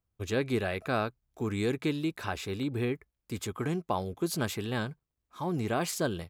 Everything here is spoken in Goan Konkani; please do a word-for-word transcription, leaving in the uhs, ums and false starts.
म्हज्या गिरायकाक कुरियर केल्ली खाशेली भेट तिचेकडेन पावूंकच नाशिल्ल्यान हांव निराश जाल्लें.